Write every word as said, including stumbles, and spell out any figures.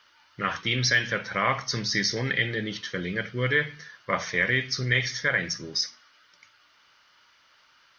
Nachdem sein Vertrag zum Saisonende nicht verlängert wurde, war Ferre zunächst vereinslos.